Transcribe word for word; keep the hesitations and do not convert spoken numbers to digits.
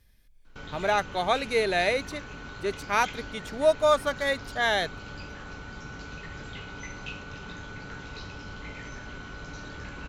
हमरा कहल गेल अछि जे छात्र किछुओ कऽ सकैत छथि।